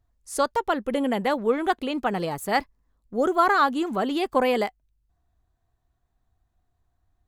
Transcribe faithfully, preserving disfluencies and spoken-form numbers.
சொத்தப்பல் பிடுங்கினத ஒழுங்கா கிளீன் பண்ணலையா சார்? ஒரு வாரம் ஆகியும் வலியே குறையல.